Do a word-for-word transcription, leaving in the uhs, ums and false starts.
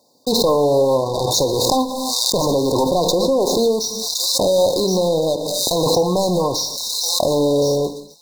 Στο επεισόδιο αυτό είχαμε τον Γιώργο Μπράτσο εδώ, ο οποίος ε, είναι ενδεχομένως ε,